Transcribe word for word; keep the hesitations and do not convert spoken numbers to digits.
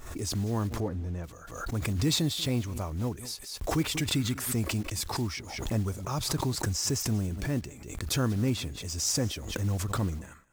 is more important than ever. When conditions change without notice, quick strategic thinking is crucial. And with obstacles consistently impending, determination is essential in overcoming them.